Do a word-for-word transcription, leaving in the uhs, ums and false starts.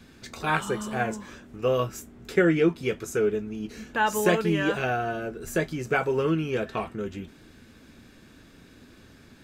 classics oh. as the karaoke episode in the Babylonia. Seki, uh, Seki's Babylonia Talk no Jutsu.